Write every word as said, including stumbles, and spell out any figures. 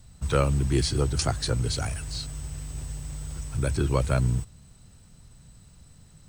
on the basis of the facts and the science. And that is what I'm